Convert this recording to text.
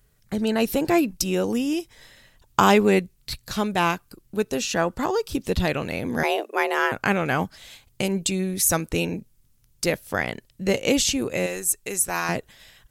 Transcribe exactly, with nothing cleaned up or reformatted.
I mean, I think ideally I would come back with the show, probably keep the title name, right? Why not? I don't know. And do something different. The issue is, is that